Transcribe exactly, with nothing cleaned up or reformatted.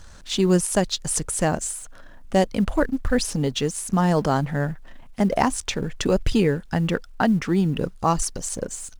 She was such a success that important personages smiled on her and asked her to appear under undreamed-of auspices.